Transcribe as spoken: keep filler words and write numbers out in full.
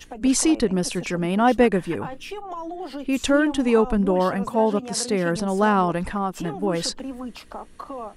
"Be seated, Mister Germain, I beg of you." He turned to the open door and called up the stairs in a loud and confident voice,